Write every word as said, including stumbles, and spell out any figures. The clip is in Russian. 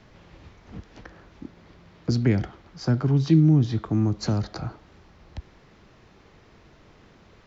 сбер загрузи музыку моцарта